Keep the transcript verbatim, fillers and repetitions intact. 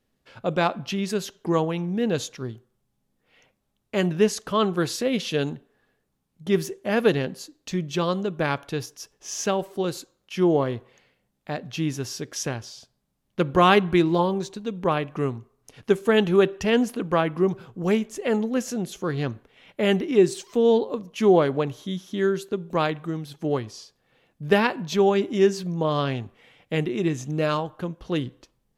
about Jesus' growing ministry. And this conversation gives evidence to John the Baptist's selfless joy at Jesus' success. The bride belongs to the bridegroom. The friend who attends the bridegroom waits and listens for him and is full of joy when he hears the bridegroom's voice. That joy is mine, and it is now complete.